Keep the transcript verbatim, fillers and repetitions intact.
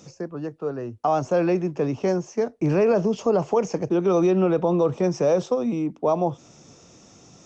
ese proyecto de ley. Avanzar en ley de inteligencia y reglas de uso de la fuerza, que espero que el gobierno le ponga urgencia a eso y podamos